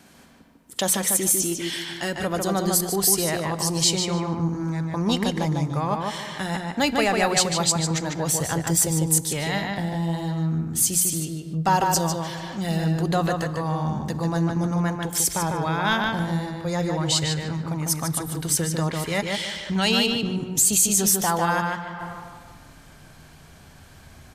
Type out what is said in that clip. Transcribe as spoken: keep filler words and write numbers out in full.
W czasach Sisi prowadzono dyskusję o wzniesieniu pomnika dla niego, no i pojawiały się właśnie różne głosy antysemickie. Sisi bardzo budowę tego, tego monumentu wsparła. Pojawił on się koniec końców w Düsseldorfie. No i Sisi została